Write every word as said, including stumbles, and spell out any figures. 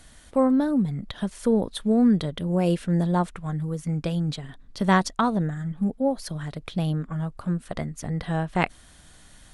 For a moment her thoughts wandered away from the loved one who was in danger to that other man who also had a claim on her confidence and her affection.